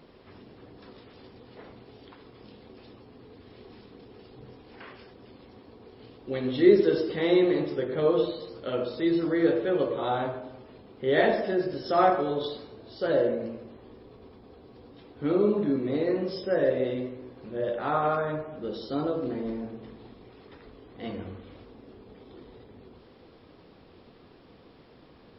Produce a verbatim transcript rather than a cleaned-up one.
When Jesus came into the coast of Caesarea Philippi, he asked his disciples, saying, "Whom do men say that I, the Son of Man, am?"